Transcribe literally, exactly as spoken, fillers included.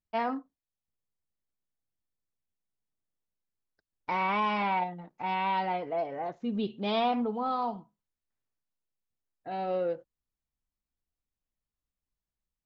Sao? À, à là, là là phim Việt Nam đúng không? Ừ.